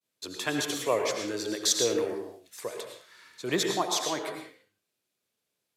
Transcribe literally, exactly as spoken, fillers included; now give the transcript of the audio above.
tends to flourish when there's an external threat. So it is quite striking.